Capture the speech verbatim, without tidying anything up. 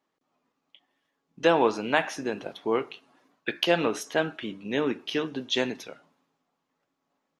There was an accident at work; a camel stampede nearly killed the janitor.